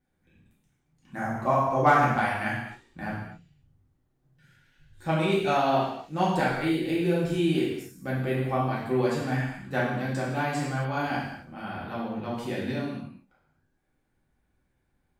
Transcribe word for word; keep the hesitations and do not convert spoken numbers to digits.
นะครับก็ก็ว่ากันไปนะนะครับคราวนี้เอ่อนอกจากไอ้ไอ้เรื่องที่มันเป็นความหวาดกลัวใช่ไหมยังยังจำได้ใช่ไหมว่าเราเราเขียนเรื่อง